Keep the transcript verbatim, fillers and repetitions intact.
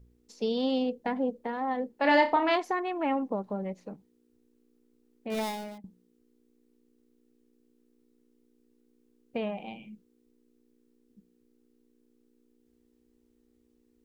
citas y tal. Pero después me desanimé un poco de eso. Eh, eh,